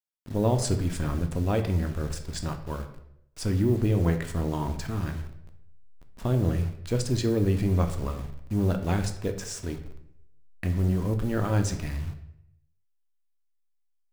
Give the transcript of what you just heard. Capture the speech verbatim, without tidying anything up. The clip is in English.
It will also be found that the light in your berth does not work, so you will be awake for a long time. Finally, just as you are leaving Buffalo, you will at last get to sleep, and when you open your eyes again,